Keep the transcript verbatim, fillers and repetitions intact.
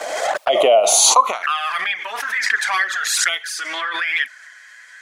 I guess. Okay. Uh, I mean, both of these guitars are spec'd similarly.